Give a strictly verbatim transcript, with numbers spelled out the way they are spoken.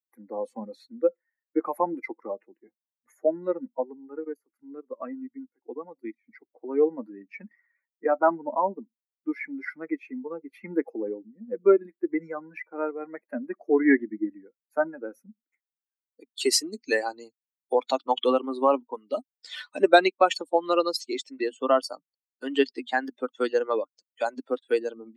ettim daha sonrasında ve kafam da çok rahat oluyor. Fonların alımları ve satımları da aynı gün pek olamadığı için, çok kolay olmadığı için ya ben bunu aldım, dur şimdi şuna geçeyim, buna geçeyim de kolay olmuyor. E böylelikle beni yanlış karar vermekten de koruyor gibi geliyor. Sen ne dersin? Kesinlikle, hani ortak noktalarımız var bu konuda. Hani ben ilk başta fonlara nasıl geçtim diye sorarsan, öncelikle kendi portföylerime baktım. Kendi portföylerimin